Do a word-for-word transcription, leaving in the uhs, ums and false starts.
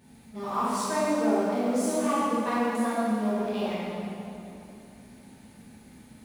Now off sprang the rogue, and was so happy to find himself in the open air.